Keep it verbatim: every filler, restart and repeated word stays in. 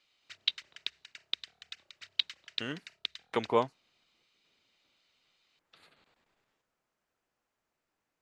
Mmh. Comme quoi?